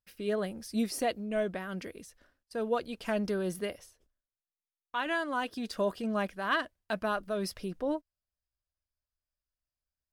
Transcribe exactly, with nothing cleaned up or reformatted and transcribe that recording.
feelings. You've set no boundaries. So what you can do is this. I don't like you talking like that about those people.